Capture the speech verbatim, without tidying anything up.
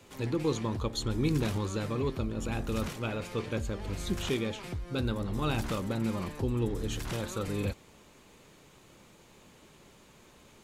Egy dobozban kapsz meg minden hozzávalót, ami az általad választott recepthez szükséges, benne van a maláta, benne van a komló és persze az élet.